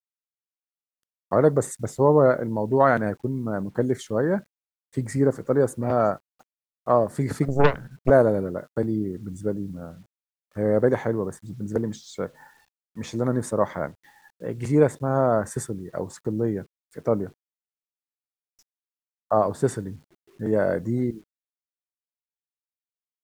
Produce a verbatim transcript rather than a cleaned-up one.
هقول لك، بس بس هو الموضوع يعني هيكون مكلف شويه. في جزيره في ايطاليا اسمها، اه في في جزيره، لا لا لا لا لا، بالي بالنسبه لي ما... هي بالي حلوه، بس بالنسبه لي مش مش اللي انا نفسي اروحها يعني. جزيره اسمها سيسيلي او صقليه في ايطاليا. اه او سيسيلي، هي دي.